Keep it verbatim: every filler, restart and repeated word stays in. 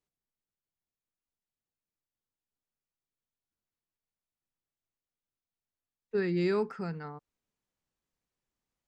对，也有可能。